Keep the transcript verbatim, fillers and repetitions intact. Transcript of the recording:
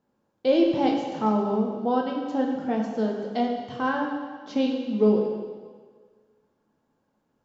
Apex Tower Mornington Crescent and Tah Ching Road